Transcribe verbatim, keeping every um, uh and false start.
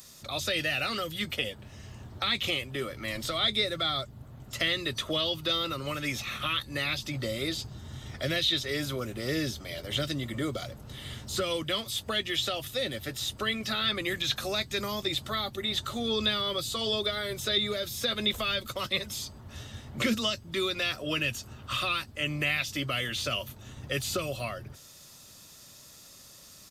I'll say that. I don't know if you can. I can't do it, man. So I get about ten to twelve done on one of these hot, nasty days. And that just is what it is, man. There's nothing you can do about it. So don't spread yourself thin. If it's springtime and you're just collecting all these properties, cool, now I'm a solo guy and say you have seventy-five clients. Good luck doing that when it's hot and nasty by yourself. It's so hard.